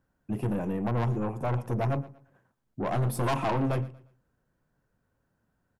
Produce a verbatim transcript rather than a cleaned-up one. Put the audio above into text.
كده يعني. مرة واحدة رحت رحت دهب، وأنا بصراحة أقول لك